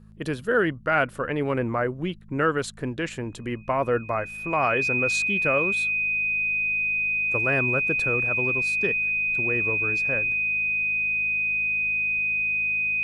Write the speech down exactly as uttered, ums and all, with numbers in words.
It is very bad for anyone in my weak, nervous condition to be bothered by flies and mosquitoes." The lamb let the toad have a little stick to wave over his head.